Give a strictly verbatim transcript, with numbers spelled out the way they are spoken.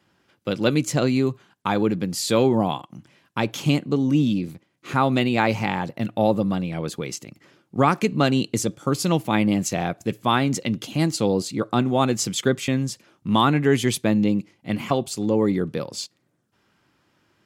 But let me tell you, I would have been so wrong. I can't believe how many I had and all the money I was wasting. Rocket Money is a personal finance app that finds and cancels your unwanted subscriptions, monitors your spending, and helps lower your bills.